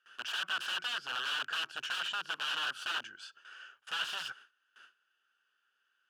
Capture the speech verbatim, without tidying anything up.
The chaplaincy does in high concentrations of I R F soldiers. Forces